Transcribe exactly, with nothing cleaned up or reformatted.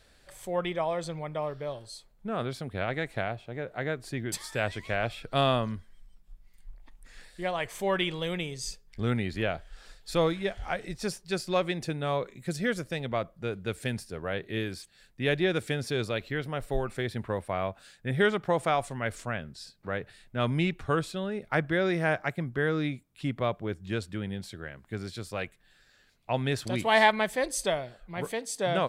forty dollars and one dollar bills. No, there's some cash. I got cash. I got I got secret stash of cash. Um, you got like forty loonies. Loonies, yeah. So yeah, I, it's just just loving to know, because here's the thing about the the Finsta, right? Is the idea of the Finsta is like, here's my forward facing profile, and here's a profile for my friends, right? Now, me personally, I barely had I can barely keep up with just doing Instagram, because it's just like I'll miss weeks. That's why I have my Finsta. My Finsta. No,